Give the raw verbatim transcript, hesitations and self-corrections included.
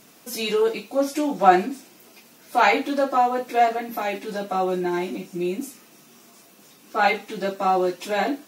zero equals to one. five to the power twelve and five to the power nine, it means five to the power twelve